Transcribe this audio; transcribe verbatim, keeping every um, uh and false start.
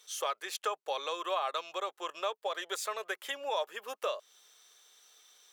ସ୍ୱାଦିଷ୍ଟ ପଲଉର ଆଡ଼ମ୍ବରପୂର୍ଣ୍ଣ ପରିବେଷଣ ଦେଖି ମୁଁ ଅଭିଭୂତ।